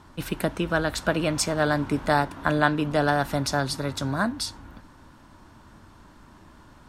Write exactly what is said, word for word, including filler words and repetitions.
Significativa l'experiència de l'entitat en l'àmbit de la defensa dels drets humans?